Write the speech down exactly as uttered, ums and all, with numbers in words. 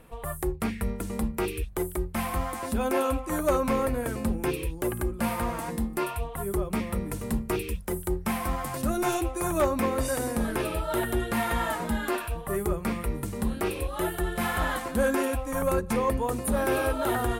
Shalom tiwa mane mulula, tiwa mane. Shalom tiwa mane mulula, tiwa mane. Beli tiwa jobon tena.